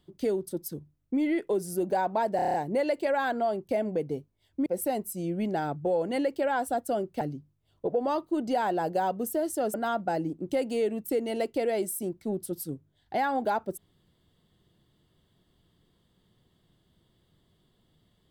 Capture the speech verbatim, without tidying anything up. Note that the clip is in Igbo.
nke ụtụtụ, mmiri ozuzo ga-agbada n'elekere anọ nke mgbede, mmiri pasentị iri na abụọ n'elekere asatọ nke abalị. Okpomọkụ dị ala ga-abụ Celsius n'abalị nke ga-erute n'elekere isii nke ụtụtụ. Anyanwụ ga-apụta